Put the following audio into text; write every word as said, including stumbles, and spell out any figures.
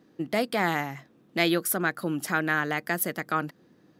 ได้แก่นายกสมาคมชาวนาและเกษตรกร